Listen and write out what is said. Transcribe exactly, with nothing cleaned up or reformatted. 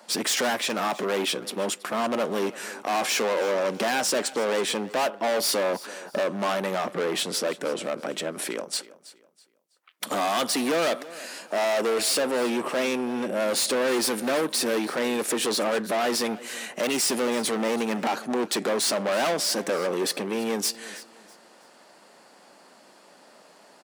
extraction operations, most prominently offshore oil and gas exploration, but also uh, mining operations like those run by Gemfields. Uh, on to Europe. Uh, there's several Ukraine uh, stories of note. Uh, Ukrainian officials are advising any civilians remaining in Bakhmut to go somewhere else at their earliest convenience.